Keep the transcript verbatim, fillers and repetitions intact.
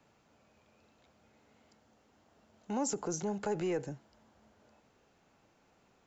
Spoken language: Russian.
музыку с днем победы